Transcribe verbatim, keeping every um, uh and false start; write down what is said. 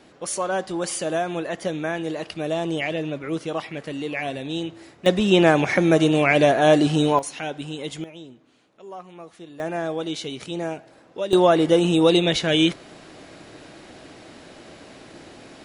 والصلاة والسلام الأتمان الأكملان على المبعوث رحمة للعالمين نبينا محمد وعلى آله وأصحابه أجمعين. اللهم اغفر لنا ولشيخنا ولوالديه ولمشايخ